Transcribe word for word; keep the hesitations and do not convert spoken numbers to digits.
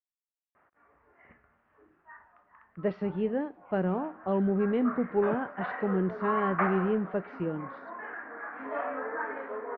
De seguida, però, el moviment popular es començà a dividir en faccions.